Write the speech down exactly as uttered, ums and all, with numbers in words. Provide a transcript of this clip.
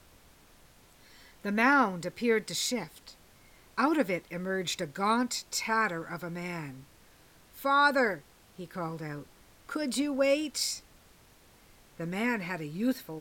The mound appeared to shift. Out of it emerged a gaunt tatter of a man. "Father," he called out, "could you wait?" The man had a youthful